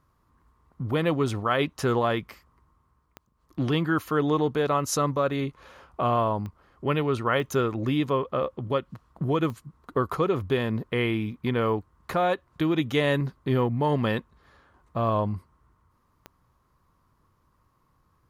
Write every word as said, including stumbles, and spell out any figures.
when it was right to like linger for a little bit on somebody, um, when it was right to leave a, a what would have or could have been a, you know, cut, do it again, you know, moment. Um,